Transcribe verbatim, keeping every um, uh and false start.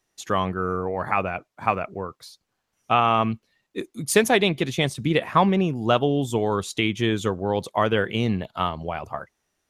stronger or how that how that works. Um, since I didn't get a chance to beat it, how many levels or stages or worlds are there in um, Wild Heart?